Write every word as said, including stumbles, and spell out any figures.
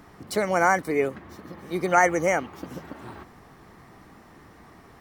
turn one on for you. You can ride with him.